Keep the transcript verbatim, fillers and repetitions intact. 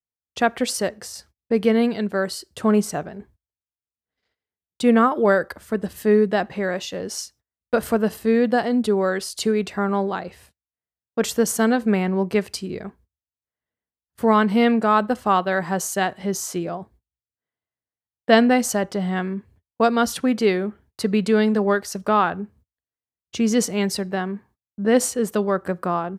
Chapter six, beginning in verse twenty-seven. Do not work for the food that perishes, but for the food that endures to eternal life, which the Son of Man will give to you. For on him God the Father has set his seal. Then they said to him, What must we do to be doing the works of God? Jesus answered them, This is the work of God,